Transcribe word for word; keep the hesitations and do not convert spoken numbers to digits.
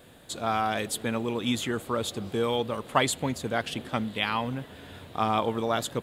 Uh, it's been a little easier for us to build. Our price points have actually come down uh, over the last couple